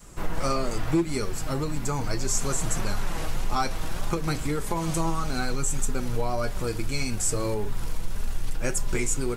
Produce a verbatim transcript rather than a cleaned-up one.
uh, videos. I really don't. I just listen to them. I put my earphones on and I listen to them while I play the game. So that's basically what